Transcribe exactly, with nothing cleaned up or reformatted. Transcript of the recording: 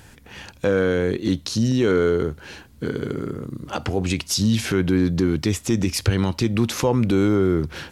euh, et qui euh, euh, a pour objectif de, de tester, d'expérimenter d'autres formes de,